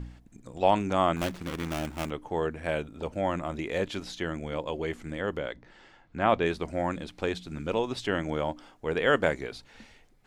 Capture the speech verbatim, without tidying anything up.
long gone nineteen eighty-nine Honda Accord had the horn on the edge of the steering wheel away from the airbag. Nowadays, the horn is placed in the middle of the steering wheel where the airbag is.